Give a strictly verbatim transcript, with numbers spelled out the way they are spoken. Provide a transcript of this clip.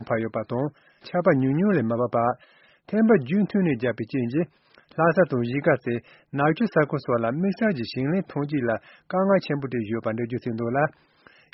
파요 바동 차바 뉴뉴레 마바바 템바 준투네 자피 찐지 라사도 이가세 나주 사코스와라 메시지 신레 통지라 강가 첨부데 요반데 주신도라